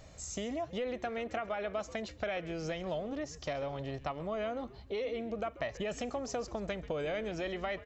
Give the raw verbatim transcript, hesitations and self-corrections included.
Sicília, e ele também trabalha bastante prédios em Londres, que era onde ele estava morando, e em Budapeste. E assim como seus contemporâneos, ele vai